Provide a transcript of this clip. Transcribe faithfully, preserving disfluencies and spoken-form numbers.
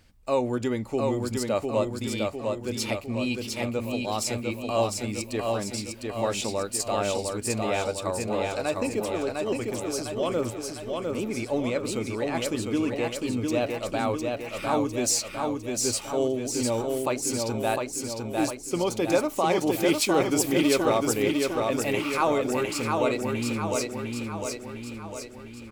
oh, we're doing cool oh, moves and stuff, cool but, the, stuff but the technique and the philosophy of these different martial arts styles within the Avatar world. And I think it's really cool because this is one of this is one of maybe the only episodes where we actually really get in depth about how this how this this whole you know fight system that is the most identifiable feature of this media property and how it works and what it means.